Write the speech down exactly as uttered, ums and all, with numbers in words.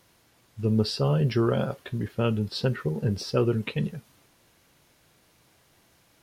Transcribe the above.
The Maasai giraffe can be found in central and southern Kenya.